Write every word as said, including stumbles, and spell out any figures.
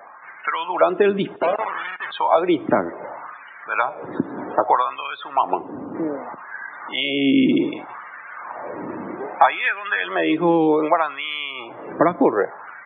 Pero durante el disparo empezó a gritar, ¿verdad? Acordando de su mamá. Y ahí es donde él me dijo en guaraní, para correr.